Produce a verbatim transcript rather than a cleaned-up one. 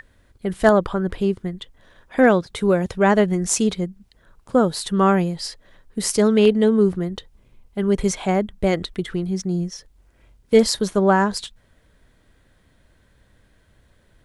It fell upon the pavement, hurled to earth rather than seated, close to Marius, who still made no movement, and with his head bent between his knees. This was the last